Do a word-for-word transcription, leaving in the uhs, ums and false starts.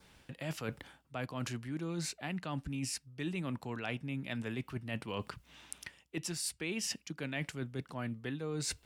effort by contributors and companies building on Core Lightning and the Liquid network. It's a space to connect with Bitcoin builders,